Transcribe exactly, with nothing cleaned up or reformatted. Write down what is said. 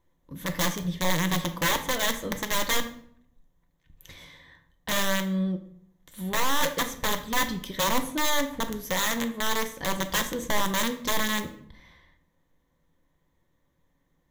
vergaß ich nicht, wenn er irgendwelche Kreuze reißt und so weiter. Ähm, wo ist bei dir die Grenze, wo du sagen würdest, also das ist ein Moment, den